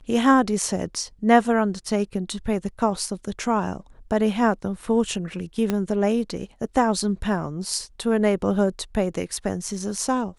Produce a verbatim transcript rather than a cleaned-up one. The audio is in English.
He had, he said, never undertaken to pay the cost of the trial, but he had unfortunately given the lady a thousand pounds to enable her to pay the expenses herself.